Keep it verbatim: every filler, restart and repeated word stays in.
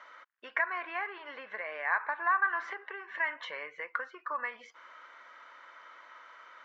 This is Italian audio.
I camerieri in livrea parlavano sempre in francese, così come gli